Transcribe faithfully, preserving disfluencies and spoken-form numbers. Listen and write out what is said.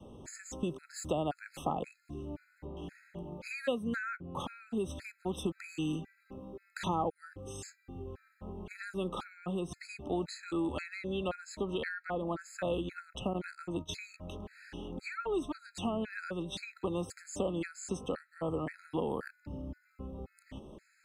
people stand up and fight. He does not call his people to be cowards. He doesn't call his people to, and you know, scripture, everybody wants to say, you know, turn the other cheek. You're always supposed to turn the other cheek when it's concerning your sister or brother in the Lord.